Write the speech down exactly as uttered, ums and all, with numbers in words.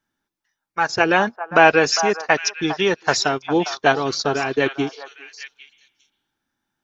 مثلا بررسی تطبیقی تصوف در آثار ادبی